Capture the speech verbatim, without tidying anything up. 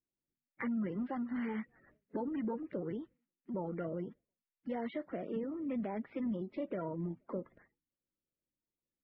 Anh Nguyễn Văn Hoa, bốn mươi bốn tuổi, bộ đội, do sức khỏe yếu nên đã xin nghỉ chế độ một cục.